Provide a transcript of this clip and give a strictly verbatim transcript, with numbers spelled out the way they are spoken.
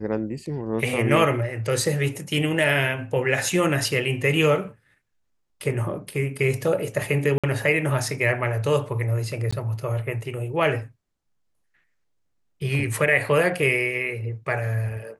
grandísimo, no Es sabía. enorme. Entonces, viste, tiene una población hacia el interior que, nos, que, que esto, esta gente de Buenos Aires nos hace quedar mal a todos porque nos dicen que somos todos argentinos iguales. Y fuera de joda que para